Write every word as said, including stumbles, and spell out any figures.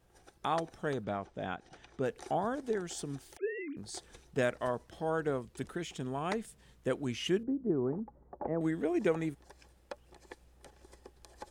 I'll pray about that. But are there some things that are part of the Christian life that we should be doing, and we really don't even